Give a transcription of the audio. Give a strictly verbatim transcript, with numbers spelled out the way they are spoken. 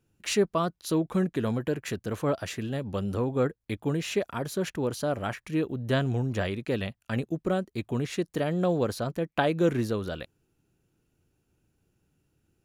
एकशे पांच चौखण किलोमीटर क्षेत्रफळ आशिल्लें बंधवगड एकुणीसशें आडसश्ट वर्सा राश्ट्रीय उद्यान म्हूण जाहीर केलें आनी उपरांत एकुणीसशें त्र्याण्णव वर्सा तें टायगर रिझर्व्ह जालें.